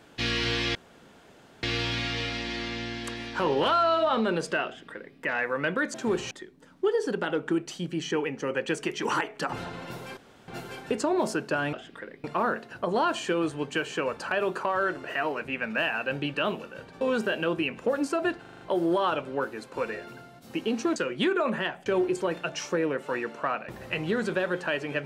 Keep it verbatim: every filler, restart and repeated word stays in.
Hello, I'm the Nostalgia Critic guy. Remember, it's to a sh too. What is it about a good T V show intro that just gets you hyped up? It's almost a dying critic art. A lot of shows will just show a title card, hell if even that, and be done with it. Those that know the importance of it, a lot of work is put in. The intro, so you don't have to. Show is like a trailer for your product, and years of advertising have